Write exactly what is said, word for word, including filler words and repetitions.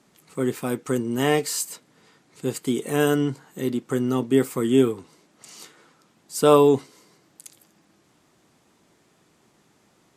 forty-five print next, fifty N, eighty print no beer for you. So